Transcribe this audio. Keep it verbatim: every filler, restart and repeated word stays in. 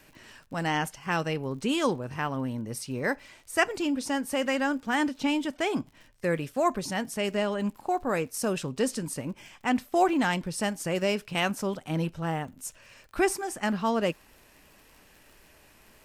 When asked how they will deal with Halloween this year, seventeen percent say they don't plan to change a thing, thirty-four percent say they'll incorporate social distancing, and forty-nine percent say they've canceled any plans. Christmas and holiday